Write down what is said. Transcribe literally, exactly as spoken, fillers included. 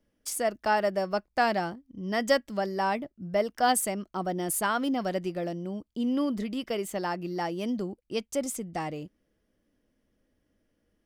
ಸರ್ಕಾರದ ವಕ್ತಾರ ನಜತ್ ವಲ್ಲಾಡ್ ಬೆಲ್ಕಾಸೆಮ್ ಅವನ ಸಾವಿನ ವರದಿಗಳನ್ನು ಇನ್ನೂ ದೃಢೀಕರಿಸಲಾಗಿಲ್ಲ ಎಂದು ಎಚ್ಚರಿಸಿದ್ದಾರೆ.